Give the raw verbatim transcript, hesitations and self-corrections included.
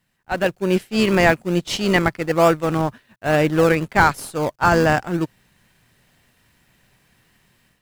ad alcuni film e alcuni cinema che devolvono eh, il loro incasso al, al